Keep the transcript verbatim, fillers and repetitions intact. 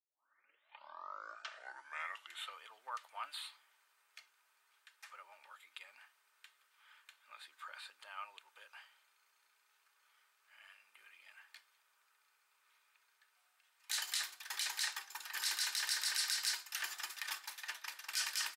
automatically. So it'll work once, but it won't work again unless you press it down a little bit and do it again.